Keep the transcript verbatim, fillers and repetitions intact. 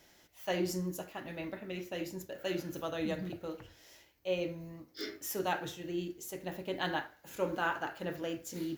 thousands, I can't remember how many thousands, but thousands of other young mm-hmm. people. Um, so that was really significant, and that, from that, that kind of led to me